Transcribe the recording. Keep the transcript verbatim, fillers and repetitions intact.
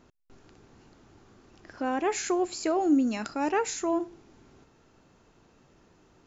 хорошо все у меня хорошо